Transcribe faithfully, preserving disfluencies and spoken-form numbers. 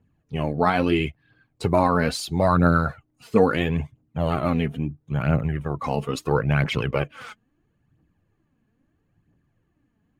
you know, Riley, Tavares, Marner, Thornton. No, I don't even I don't even recall if it was Thornton actually, but